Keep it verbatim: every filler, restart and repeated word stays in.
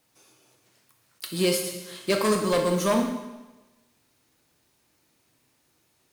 Єсть. Я коли була бомжом,